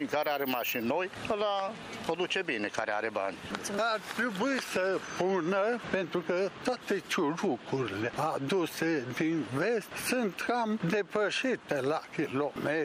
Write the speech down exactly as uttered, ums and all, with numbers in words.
Care are mașini noi, ăla o duce bine, care are bani. Ar trebui să pună, pentru că toate ciurucurile aduse din vest sunt cam depășite la kilometri.